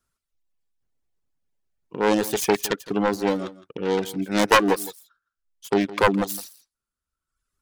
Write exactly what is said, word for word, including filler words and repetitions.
Oynasa şey çaktırmaz yani. Ee, şimdi ne derler? Soyup kalmaz.